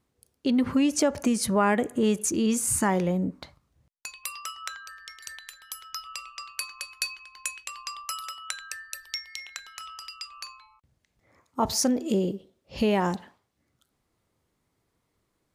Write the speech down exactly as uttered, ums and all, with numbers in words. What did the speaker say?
In which of these words H is silent? Option A, hair.